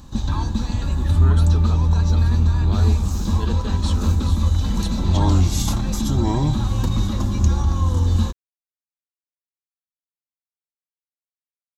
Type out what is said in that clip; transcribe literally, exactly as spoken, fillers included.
He first took up conducting while in military service. Oh, so